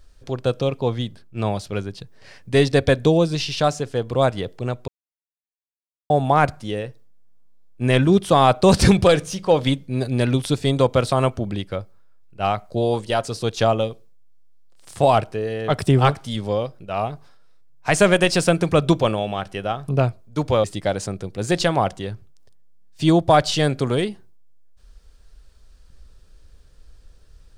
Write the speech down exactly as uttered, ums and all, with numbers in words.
purtător covid nouăsprezece. Deci de pe douăzeci și șase februarie până pe nouă martie, Neluțu a tot împărțit COVID, Neluțu fiind o persoană publică, da, cu o viață socială foarte activă, activă, da. Hai să vedeți ce se întâmplă după nouă martie, da? Da. După chestii care se întâmplă. zece martie. Fiul pacientului